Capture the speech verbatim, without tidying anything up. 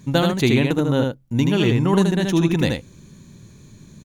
എന്താണ് ചെയ്യേണ്ടതെന്ന് നിങ്ങൾ എന്നോട് എന്തിനാ ചോദിക്കുന്നേ?